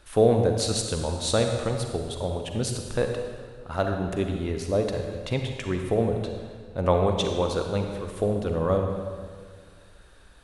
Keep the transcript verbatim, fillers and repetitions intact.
formed that system on the same principles on which Mister Pitt, one hundred thirty years later, attempted to reform it, and on which it was at length reformed in a Rome.